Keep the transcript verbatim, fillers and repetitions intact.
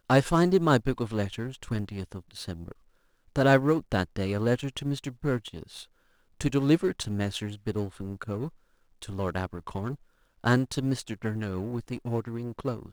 I find in my book of letters, twentieth of December, that I wrote that day a letter to Mister Burgess, to deliver to Messrs. Biddulph and Co., to Lord Abercorn, and to Mister Durnow, with the order enclosed.